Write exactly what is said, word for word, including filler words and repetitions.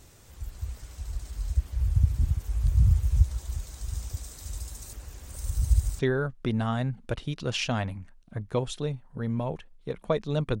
Clear, benign, but heatless shining, a ghostly, remote, yet quite limpid